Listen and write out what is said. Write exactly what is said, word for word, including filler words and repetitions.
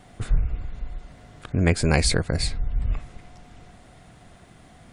It makes a nice surface.